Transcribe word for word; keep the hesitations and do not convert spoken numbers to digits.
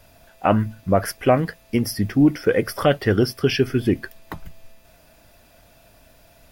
Am Max-Planck-Institut für Extraterrestrische Physik.